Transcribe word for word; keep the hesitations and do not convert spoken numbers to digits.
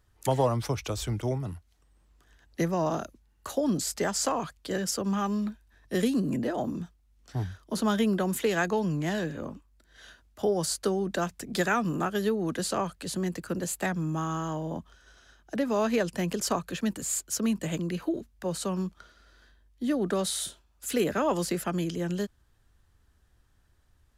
Vad var de första symptomen? Det var konstiga saker som han ringde om. Mm. Och som han ringde om flera gånger. Och påstod att grannar gjorde saker som inte kunde stämma. Och det var helt enkelt saker som inte, som inte hängde ihop. Och som gjorde oss, flera av oss i familjen,